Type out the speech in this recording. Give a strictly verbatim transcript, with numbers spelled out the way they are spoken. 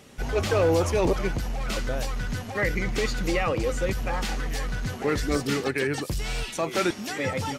Let's go, let's go, let's go. I bet. Right, who pushed me out? You're so fast. Where's no dude? Okay, here's the... Stop trying to... Wait, I can...